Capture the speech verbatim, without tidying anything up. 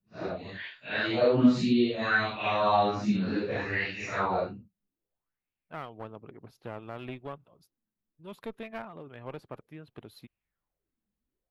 También. Allá uno sí ha pagado si no depende de que está jugando. Ah, bueno, porque pues ya la Liga no, no es que tenga los mejores partidos, pero sí